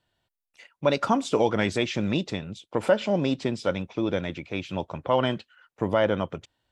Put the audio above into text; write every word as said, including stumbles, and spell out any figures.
When it comes to organization meetings, professional meetings that include an educational component provide an opportunity